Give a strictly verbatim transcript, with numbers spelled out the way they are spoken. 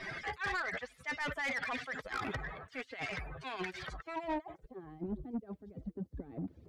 Ever, just step outside your comfort zone. Touche. Mm. Tune in next time, and don't forget to subscribe.